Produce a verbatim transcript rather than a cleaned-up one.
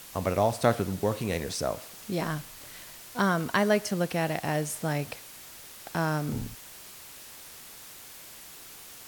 Um, but it all starts with working on yourself. Yeah. Um, I like to look at it as like, um,